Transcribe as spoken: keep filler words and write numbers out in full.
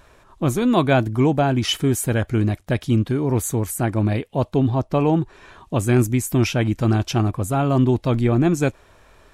Az önmagát globális főszereplőnek tekintő Oroszország, amely atomhatalom, az ENSZ Biztonsági Tanácsának az állandó tagja, a nemzet